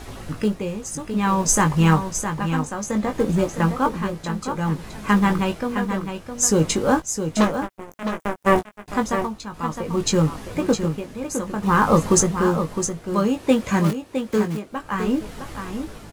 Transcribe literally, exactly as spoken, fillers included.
Kinh tế giúp nhau giảm nghèo, giảm nghèo. Giáo dân đã tự nguyện đóng góp hàng trăm triệu đồng, hàng ngàn ngày công hàng ngày công sửa chữa, sửa chữa. Tham gia phong trào bảo vệ môi trường, tích cực thực hiện nếp sống văn hóa ở khu dân cư, ở khu dân cư với tinh thần từ thiện bác ái.